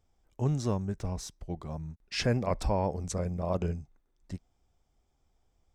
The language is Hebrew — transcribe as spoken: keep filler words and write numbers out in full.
Unser Mittagsprogramm. Shen Atar und seinen Nadeln.